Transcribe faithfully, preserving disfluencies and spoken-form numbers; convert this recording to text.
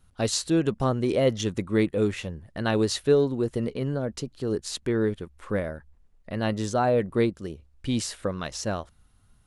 I stood upon the edge of the great ocean, and I was filled with an inarticulate spirit of prayer, and I desired greatly peace from myself.